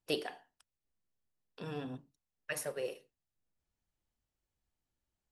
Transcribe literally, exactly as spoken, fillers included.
จิกอ่ะอืมไปสเวย์